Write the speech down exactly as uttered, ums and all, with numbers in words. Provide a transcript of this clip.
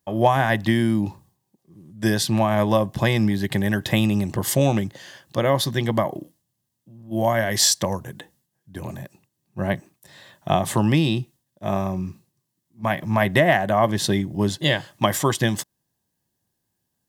why I do this and why I love playing music and entertaining and performing. But I also think about why I started doing it, right? Uh, for me, um, my my dad obviously was yeah. my first influence.